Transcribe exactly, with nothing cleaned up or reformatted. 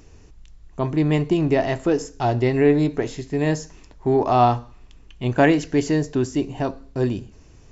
Complementing their efforts are generally practitioners who are encourage patients to seek help early